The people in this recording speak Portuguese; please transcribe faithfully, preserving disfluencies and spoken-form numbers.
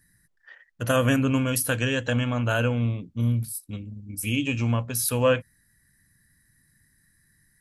Eu tava vendo no meu Instagram e até me mandaram um, um, um vídeo de uma pessoa